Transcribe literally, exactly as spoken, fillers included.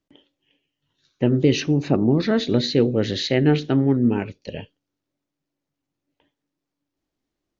També són famoses les seues escenes de Montmartre.